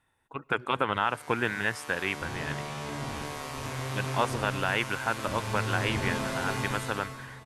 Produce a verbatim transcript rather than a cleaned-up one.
كرة القدم انا عارف كل الناس تقريبا يعني، من اصغر لعيب لحد اكبر لعيب. يعني انا عندي مثلا